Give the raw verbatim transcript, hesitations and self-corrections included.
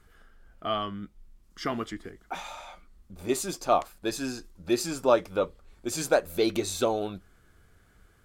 Um, Sean, what's your take? This is tough. This is this is like the this is that Vegas zone